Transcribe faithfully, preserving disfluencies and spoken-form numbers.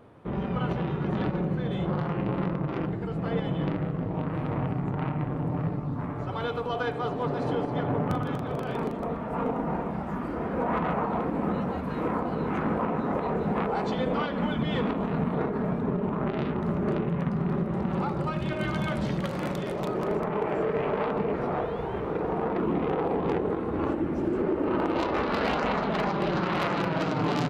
Изображение наземных целей. Их расстояние. Самолет обладает возможностью сверхуправления дальше. Очередной кульбит. Аплодируем летчику Сергею.